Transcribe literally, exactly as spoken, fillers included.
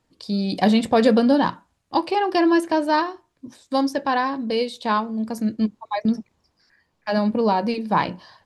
que a gente pode abandonar. Ok, não quero mais casar, vamos separar, beijo, tchau, nunca, nunca mais nos... cada um pro lado e vai.